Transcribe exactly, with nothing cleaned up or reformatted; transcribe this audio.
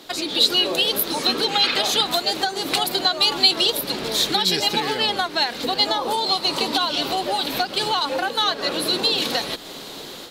Пішли в відступ, ви думаєте, що вони дали просто на мирний відступ? Наші не могли наверх, вони на голови кидали, вогонь, факела, гранати, розумієте?